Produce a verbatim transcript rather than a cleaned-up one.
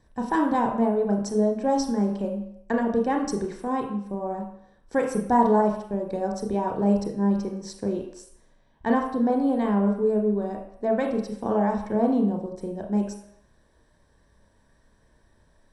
I found out Mary went to learn dressmaking, and I began to be frightened for her, for it's a bad life for a girl to be out late at night in the streets. And after many an hour of weary work, they're ready to follow after any novelty that makes